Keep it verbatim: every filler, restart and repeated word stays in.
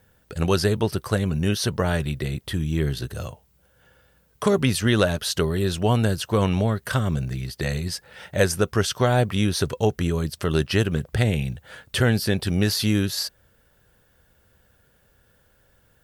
and was able to claim a new sobriety date two years ago. Corby's relapse story is one that's grown more common these days as the prescribed use of opioids for legitimate pain turns into misuse